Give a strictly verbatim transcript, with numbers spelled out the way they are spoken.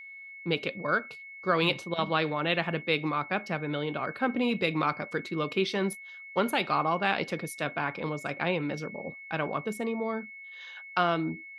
make it work. Growing it to the level I wanted. I had a big mock-up to have a million dollar company, big mock-up for two locations. Once I got all that, I took a step back and was like, I am miserable. I don't want this anymore. Um,